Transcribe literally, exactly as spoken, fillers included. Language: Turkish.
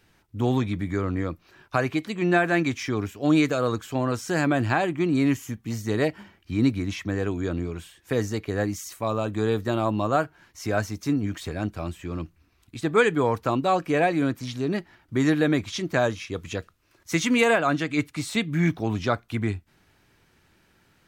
dolu gibi görünüyor. Hareketli günlerden geçiyoruz. on yedi Aralık sonrası hemen her gün yeni sürprizlere, yeni gelişmelere uyanıyoruz. Fezlekeler, istifalar, görevden almalar, siyasetin yükselen tansiyonu. İşte böyle bir ortamda halk yerel yöneticilerini belirlemek için tercih yapacak. Seçim yerel ancak etkisi büyük olacak gibi.